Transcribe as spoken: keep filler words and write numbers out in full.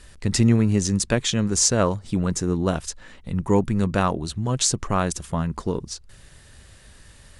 Continuing his inspection of the cell, he went to the left, and groping about was much surprised to find clothes.